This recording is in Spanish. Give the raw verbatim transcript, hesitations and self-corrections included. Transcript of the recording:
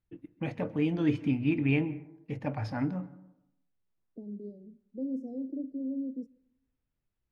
¿No estás pudiendo distinguir bien qué está pasando? También. Bueno, ¿sabes? Creo que hubo un episodio